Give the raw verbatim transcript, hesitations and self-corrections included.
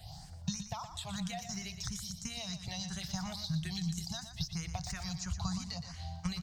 L'État, sur le gaz et l'électricité, avec une année de référence deux mille dix-neuf, puisqu'il n'y avait pas de fermeture Covid, on était